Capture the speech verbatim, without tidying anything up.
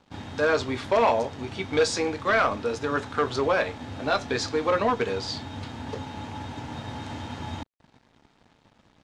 that as we fall, we keep missing the ground as the Earth curves away. And that's basically what an orbit is.